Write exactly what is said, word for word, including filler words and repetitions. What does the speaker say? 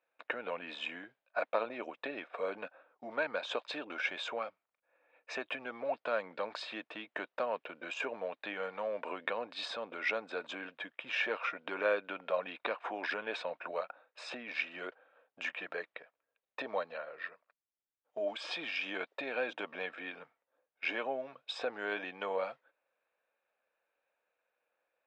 qu'un dans les yeux, à parler au téléphone ou même à sortir de chez soi. C'est une montagne d'anxiété que tente de surmonter un nombre grandissant de jeunes adultes qui cherchent de l'aide dans les carrefours Jeunesse-Emploi, C J E, du Québec. Témoignage. Au C J E Thérèse de Blainville, Jérôme, Samuel et Noah